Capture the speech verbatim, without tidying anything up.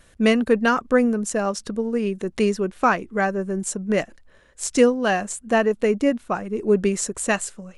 Men could not bring themselves to believe that these would fight rather than submit, still less that if they did fight it would be successfully.